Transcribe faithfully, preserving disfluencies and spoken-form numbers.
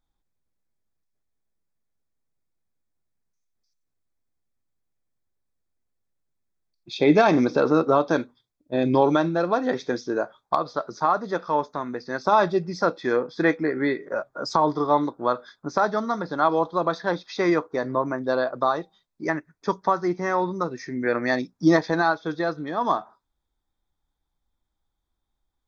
Şeyde aynı mesela zaten e, Normanler var ya işte mesela abi sa- sadece kaostan besleniyor. Sadece dis atıyor. Sürekli bir e, saldırganlık var. Sadece ondan besleniyor. Abi ortada başka hiçbir şey yok yani Normanlere dair. Yani çok fazla yeteneği olduğunu da düşünmüyorum. Yani yine fena söz yazmıyor ama